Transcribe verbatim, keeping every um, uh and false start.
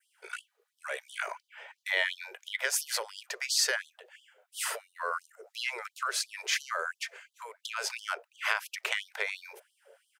right now. And I guess there's a lot to be said for being the person in charge who does not have to campaign